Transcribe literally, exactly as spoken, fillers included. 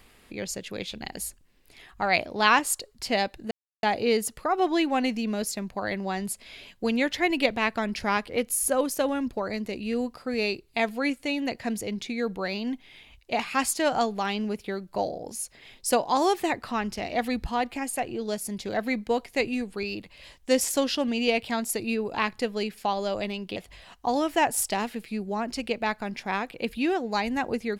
your situation is. All right, last tip that is probably one of the most important ones. When you're trying to get back on track, it's so, so important that you create everything that comes into your brain. It has to align with your goals. So all of that content, every podcast that you listen to, every book that you read, the social media accounts that you actively follow and engage with, all of that stuff, if you want to get back on track, if you align that with your